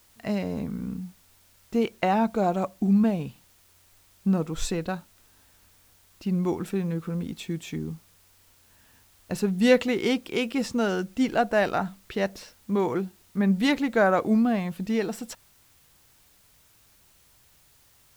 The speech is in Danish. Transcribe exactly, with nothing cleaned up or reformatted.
øhm, det er at gøre dig umage, når du sætter dine mål for din økonomi i tyve tyve. Altså virkelig ikke, ikke sådan noget dillerdaller, pjat, mål, men virkelig gør dig umage, fordi ellers så